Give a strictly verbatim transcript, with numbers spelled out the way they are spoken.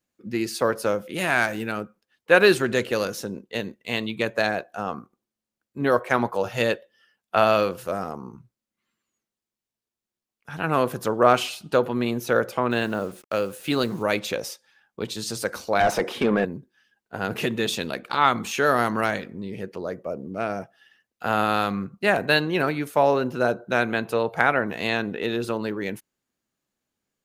these sorts of, yeah, you know, that is ridiculous. And, and, and you get that um, neurochemical hit of, um, I don't know if it's a rush, dopamine, serotonin of, of feeling righteous, which is just a classic human uh, condition. Like, I'm sure I'm right. And you hit the like button. Uh, um, yeah, then, you know, you fall into that, that mental pattern, and it is only reinforced.